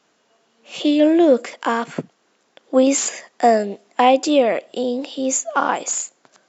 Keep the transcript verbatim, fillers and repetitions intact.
He looked up with an idea in his eyes.